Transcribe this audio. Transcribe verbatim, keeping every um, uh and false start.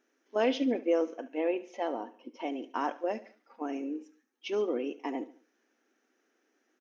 Explosion reveals a buried cellar containing artwork, coins, jewelry and an